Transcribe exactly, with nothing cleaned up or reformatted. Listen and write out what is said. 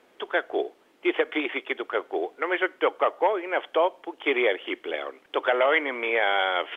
του κακού. Τι θα πει η ηθική του κακού? Νομίζω ότι το κακό είναι αυτό που κυριαρχεί πλέον. Το καλό είναι μια